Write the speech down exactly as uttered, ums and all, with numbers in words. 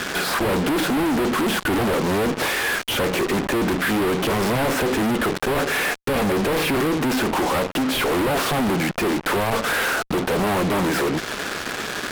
soit deux semaines de plus que l'an dernier. Chaque été depuis quinze ans, cet hélicoptère permet d'assurer des secours rapides sur l'ensemble du territoire, notamment dans les zones